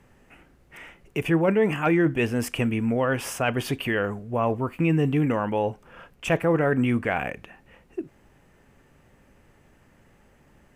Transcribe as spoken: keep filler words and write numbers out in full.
If you're wondering how your business can be more cyber secure while working in the new normal, check out our new guide.